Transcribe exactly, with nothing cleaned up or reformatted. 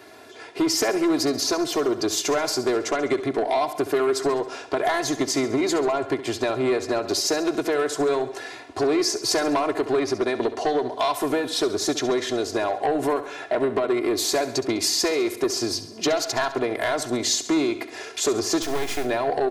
He said he was in some sort of distress as they were trying to get people off the Ferris wheel. But as you can see, these are live pictures now. He has now descended the Ferris wheel. Police, Santa Monica police, have been able to pull him off of it, so the situation is now over. Everybody is said to be safe. This is just happening as we speak, so the situation now over.